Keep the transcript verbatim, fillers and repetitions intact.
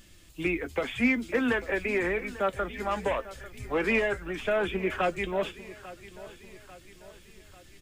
للترسيم الا الاليه هذه تاع الترسيم عن بعد، وهذه الميساج اللي قاعدين نوصل